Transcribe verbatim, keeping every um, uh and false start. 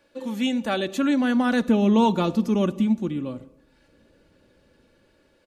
cuvinte ale celui mai mare teolog al tuturor timpurilor.